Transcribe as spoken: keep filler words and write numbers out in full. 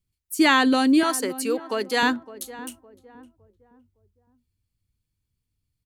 tí a lọ ní ọ̀sẹ̀ tí ó kọjá.